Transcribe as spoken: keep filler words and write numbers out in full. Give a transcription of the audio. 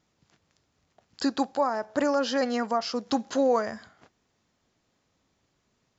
ты тупая приложение ваше тупое